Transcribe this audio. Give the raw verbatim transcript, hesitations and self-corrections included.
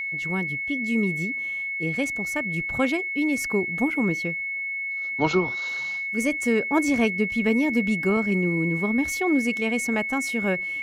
adjoint du Pic du Midi et responsable du projet UNESCO. Bonjour monsieur. Bonjour. Vous êtes en direct depuis Bagnères de Bigorre et nous, nous vous remercions de nous éclairer ce matin sur